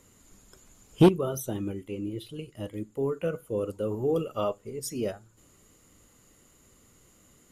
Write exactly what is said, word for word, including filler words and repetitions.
He was simultaneously a reporter for the whole of Asia.